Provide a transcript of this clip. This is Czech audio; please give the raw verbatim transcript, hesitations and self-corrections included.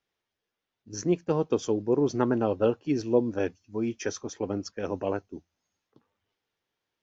Vznik tohoto souboru znamenal velký zlom ve vývoji československého baletu.